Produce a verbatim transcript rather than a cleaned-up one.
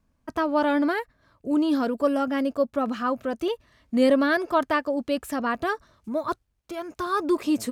वातावरणमा उनीहरूको लगानीको प्रभावप्रति निर्माणकर्ताको उपेक्षाबाट म अत्यन्त दुखी छु।